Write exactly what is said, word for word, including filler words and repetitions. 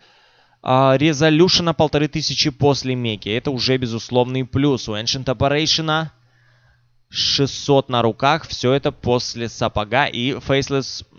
Резолюшн на полторы тысячи после Мекки. Это уже безусловный плюс. У Ancient Operation шестьсот на руках. Все это после сапога. И Faceless